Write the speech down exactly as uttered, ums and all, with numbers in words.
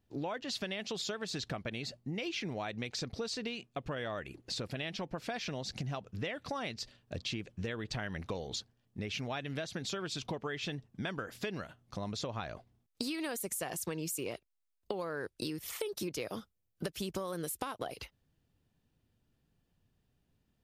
largest financial services companies nationwide make simplicity a priority so financial professionals can help their clients achieve their retirement goals. Nationwide Investment Services Corporation, member FINRA, Columbus, Ohio. You know success when you see it. Or you think you do. The people in the spotlight.